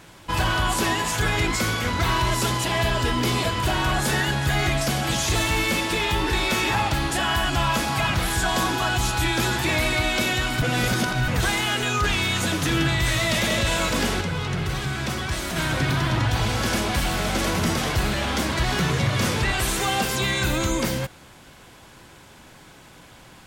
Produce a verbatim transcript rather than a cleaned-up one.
Thousand strings, your eyes are telling me a thousand things. You're shaking me up, time. I've got so much to give. Brand new reason to live. This was you.